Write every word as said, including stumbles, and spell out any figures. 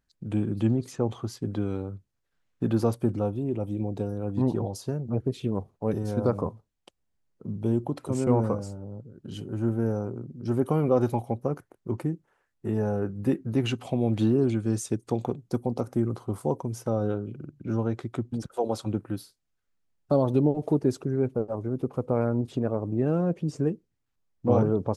de, de mixer entre ces deux, ces deux aspects de la vie, la vie moderne et la vie qui est Mm, ancienne. effectivement, oui, Et je suis euh, d'accord. ben écoute, Je quand suis même, en face. euh, je, je vais, euh, je vais quand même garder ton contact, ok? Et euh, dès, dès que je prends mon billet, je vais essayer de t'en- te contacter une autre fois, comme ça, euh, j'aurai quelques petites informations de plus. Ça marche de mon côté, ce que je vais faire, je vais te préparer un itinéraire bien ficelé. Bon, Ouais, je- parce